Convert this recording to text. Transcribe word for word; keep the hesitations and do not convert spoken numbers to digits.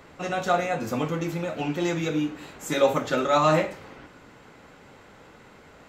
देना चाह रहे हैं दिसंबर तेईस में, उनके लिए भी अभी सेल ऑफर चल रहा है।